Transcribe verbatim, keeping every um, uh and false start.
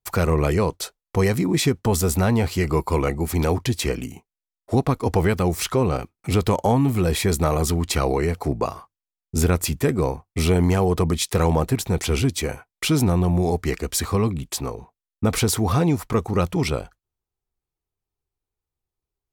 w Karola J. pojawiły się po zeznaniach jego kolegów i nauczycieli. Chłopak opowiadał w szkole, że to on w lesie znalazł ciało Jakuba. Z racji tego, że miało to być traumatyczne przeżycie, przyznano mu opiekę psychologiczną. Na przesłuchaniu w prokuraturze